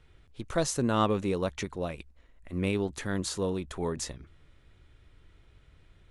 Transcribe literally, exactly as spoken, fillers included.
He pressed the knob of the electric light, and Mabel turned slowly towards him.